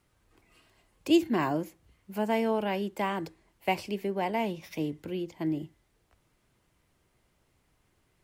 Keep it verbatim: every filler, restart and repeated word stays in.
Dydd Mawrth fyddai orau i dad, felly fe welai chi bryd hynny.